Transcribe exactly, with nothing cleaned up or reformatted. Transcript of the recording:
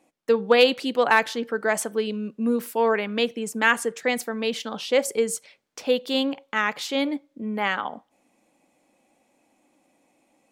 the way people actually progressively move forward and make these massive transformational shifts is taking action now.